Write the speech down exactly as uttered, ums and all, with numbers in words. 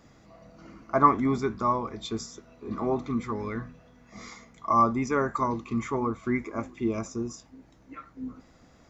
I don't use it though, it's just an old controller. Uh, these are called Controller Freak F P S's.